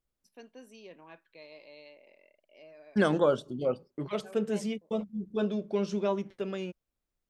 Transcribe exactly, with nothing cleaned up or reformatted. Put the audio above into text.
fantasia, não é? Porque é... é, é... Não, gosto, gosto. Eu gosto de fantasia quando, quando conjuga ali também